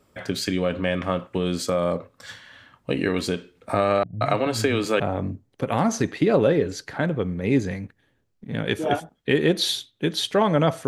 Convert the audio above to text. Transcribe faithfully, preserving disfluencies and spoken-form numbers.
active citywide manhunt was, uh, what year was it? Uh, I want to say it was like, Um, but honestly, P L A is kind of amazing. You know, if if Yeah. it, it's it's strong enough